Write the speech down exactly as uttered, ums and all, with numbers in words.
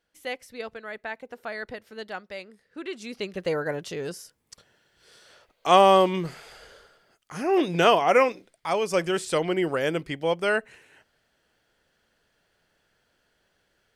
Six, we open right back at the fire pit for the dumping. Who did you think that they were going to choose? Um, I don't know. I don't, I was like, there's so many random people up there.